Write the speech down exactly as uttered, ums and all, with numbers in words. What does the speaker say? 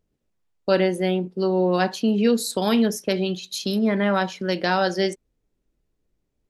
Por exemplo, atingir os sonhos que a gente tinha, né? Eu acho legal, às vezes